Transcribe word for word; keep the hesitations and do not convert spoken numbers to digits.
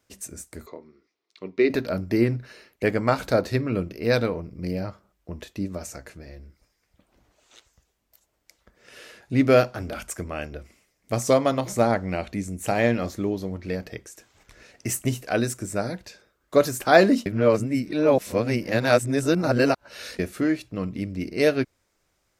nichts ist gekommen. Und betet an den, der gemacht hat Himmel und Erde und Meer und die Wasserquellen. Liebe Andachtsgemeinde, was soll man noch sagen nach diesen Zeilen aus Losung und Lehrtext? Ist nicht alles gesagt? Gott ist heilig, wir fürchten und ihm die Ehre